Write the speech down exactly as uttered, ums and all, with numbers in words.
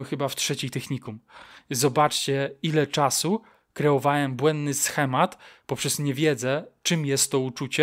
chyba w trzeciej technikum. Zobaczcie, ile czasu kreowałem błędny schemat poprzez niewiedzę, czym jest to uczucie,